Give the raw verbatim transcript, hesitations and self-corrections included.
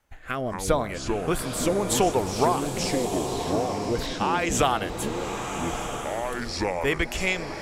how I'm selling it. Listen, someone sold a rock with eyes on it. They became